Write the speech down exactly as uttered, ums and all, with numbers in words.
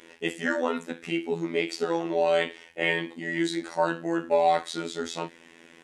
If you're one of the people who makes their own wine and you're using cardboard boxes or something,